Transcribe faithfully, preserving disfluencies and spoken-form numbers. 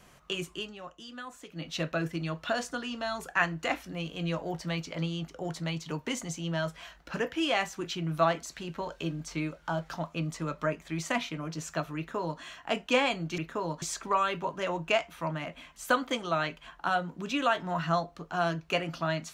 is in your email signature, both in your personal emails and definitely in your automated, any automated or business emails. Put a P S which invites people into a into a breakthrough session or discovery call. Again, call. Describe what they will get from it. Something like, um, would you like more help uh, getting clients